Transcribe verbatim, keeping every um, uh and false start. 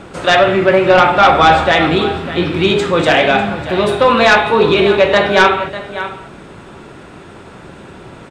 Subscriber भी बढ़ेंगे और आपका वॉच टाइम भी इंक्रीज हो जाएगा। तो दोस्तों मैं आपको ये नहीं कहता कि आप